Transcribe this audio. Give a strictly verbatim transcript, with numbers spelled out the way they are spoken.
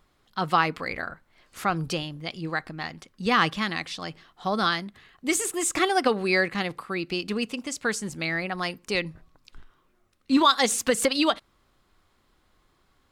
a vibrator from Dame that you recommend? Yeah, I can actually. Hold on. This is this is kind of like a weird, kind of creepy. Do we think this person's married? I'm like, dude, you want a specific, you want,